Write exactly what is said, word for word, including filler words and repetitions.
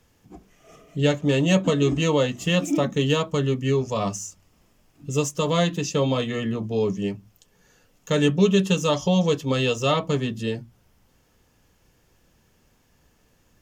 Як мяне полюбіў Айцец, так і я полюбіў вас. Заставайтеся ў маёй любові. Калі будете захоўваць мае запаведзі,